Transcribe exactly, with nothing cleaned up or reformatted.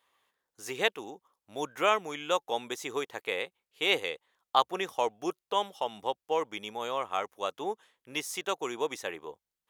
যিহেতু মুদ্ৰাৰ মূল্য কম-বেছি হৈ থাকে, সেয়েহে আপুনি সৰ্বোত্তম সম্ভৱপৰ বিনিময়ৰ হাৰ পোৱাটো নিশ্চিত কৰিব বিচাৰিব।